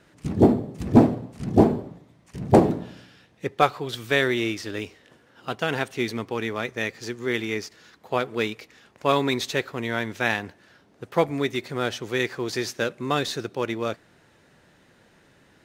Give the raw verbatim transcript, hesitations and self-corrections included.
It buckles very easily. I don't have to use my body weight there because it really is quite weak. By all means check on your own van. The problem with your commercial vehicles is that most of the bodywork